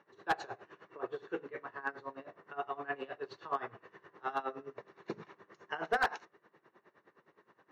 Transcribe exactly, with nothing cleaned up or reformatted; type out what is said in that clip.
it's better, but I just couldn't get my hands on it uh, on any at this time. Um, and that